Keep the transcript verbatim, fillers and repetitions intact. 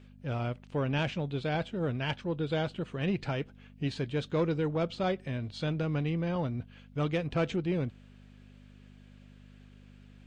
Uh, for a national disaster or a natural disaster for any type, he said just go to their website and send them an email and they'll get in touch with you. And